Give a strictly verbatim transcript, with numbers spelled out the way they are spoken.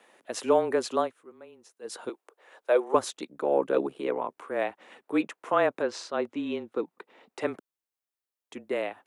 As long as life remains, there's hope. Thou rustic God, O hear our prayer. Great Priapus, I thee invoke, temper to dare.